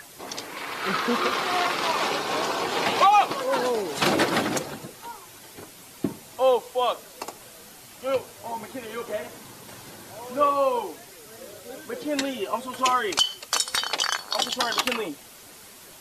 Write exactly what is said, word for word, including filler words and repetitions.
Oh, fuck. Yo, oh, McKinley, you okay? No! McKinley, I'm so sorry. I'm so sorry, McKinley.